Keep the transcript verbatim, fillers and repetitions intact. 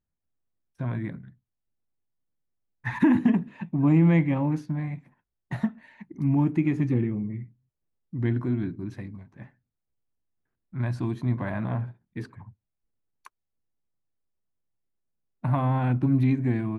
समझ गया मैं। वही मैं क्या हूँ उसमें। मोती कैसे जड़े होंगे। बिल्कुल बिल्कुल सही बात है। मैं सोच नहीं पाया ना इसको। हाँ तुम जीत गए हो।